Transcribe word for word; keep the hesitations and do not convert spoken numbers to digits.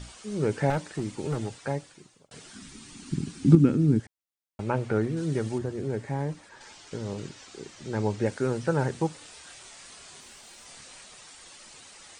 Người khác thì cũng là một cách giúp đỡ người khác, mang tới niềm vui cho những người khác, là một việc rất là hạnh phúc.